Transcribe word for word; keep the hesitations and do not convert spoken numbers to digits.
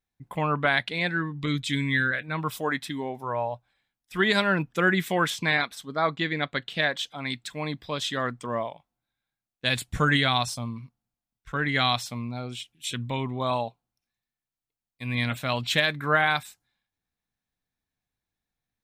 cornerback Andrew Booth Junior at number forty-two overall. three hundred thirty-four snaps without giving up a catch on a twenty-plus yard throw. That's pretty awesome. Pretty awesome. That should bode well in the N F L. Chad Graff,